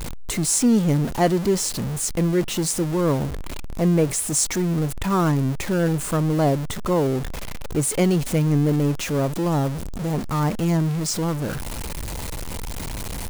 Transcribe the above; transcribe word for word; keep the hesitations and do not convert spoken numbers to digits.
To see him at a distance enriches the world and makes the stream of time turn from lead to gold. Is anything in the nature of love, then I am his lover.